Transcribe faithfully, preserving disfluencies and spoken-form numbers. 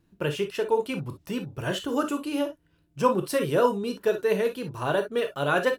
प्रशिक्षकों की बुद्धि भ्रष्ट हो चुकी है जो मुझसे यह उम्मीद करते हैं कि भारत में अराजक